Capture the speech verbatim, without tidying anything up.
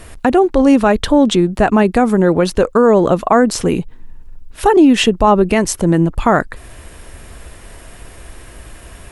I don't believe I told you that my governor was the Earl of Ardsley. Funny you should bob against them in the park.